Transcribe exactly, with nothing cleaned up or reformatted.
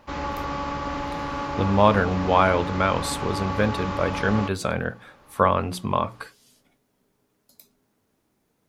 The modern Wild Mouse was invented by German designer Franz Mack.